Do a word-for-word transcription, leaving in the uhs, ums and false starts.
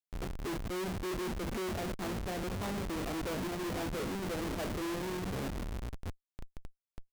We praise thee with the good I come satisfied thee, and that many other events have been removed.